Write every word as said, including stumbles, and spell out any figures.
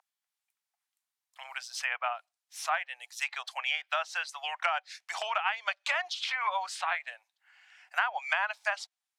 And what does it say about Sidon? Ezekiel twenty-eight, thus says the Lord God, behold, I am against you, O Sidon, and I will manifest